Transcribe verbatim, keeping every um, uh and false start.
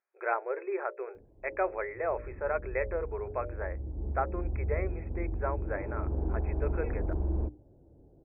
Grammarly हातून एका व्हडल्या ऑफिसराक लेटर बरोवपाक जाय, तातूंत कितेंय मिस्टेक जावंक जायना हाची दखल घेता.